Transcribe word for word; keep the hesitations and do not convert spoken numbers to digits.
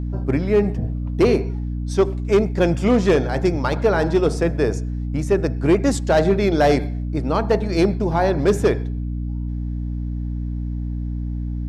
brilliant day. So in conclusion, I think Michelangelo said this. He said the greatest tragedy in life is not that you aim too high and miss it.